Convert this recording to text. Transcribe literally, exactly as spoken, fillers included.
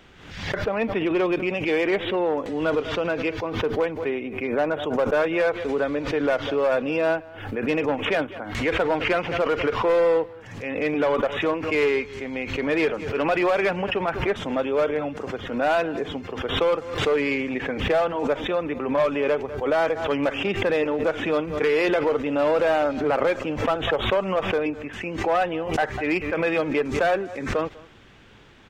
Exactamente, yo creo que tiene que ver eso, una persona que es consecuente y que gana sus batallas, seguramente la ciudadanía le tiene confianza, y esa confianza se reflejó en, en la votación que, que, me, que me dieron. Pero Mario Vargas es mucho más que eso. Mario Vargas es un profesional, es un profesor, soy licenciado en educación, diplomado en liderazgo escolar, soy magíster en educación, creé la coordinadora, la Red Infancia Osorno hace veinticinco años, activista medioambiental, entonces